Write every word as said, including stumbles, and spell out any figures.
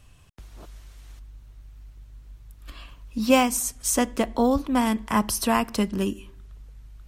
"Yes," said the old man abstractedly.